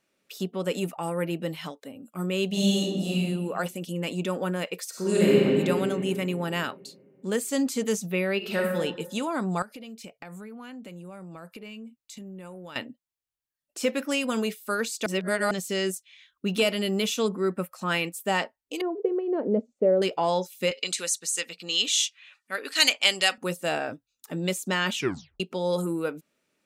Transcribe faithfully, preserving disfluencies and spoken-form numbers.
people that you've already been helping, or maybe you are thinking that you don't want to exclude anyone, you don't want to leave anyone out. Listen to this very carefully. If you are marketing to everyone, then you are marketing to no one. Typically, when we first start our businesses, we get an initial group of clients that, you know, they may not necessarily all fit into a specific niche, right? We kind of end up with a, a mismatch of people who have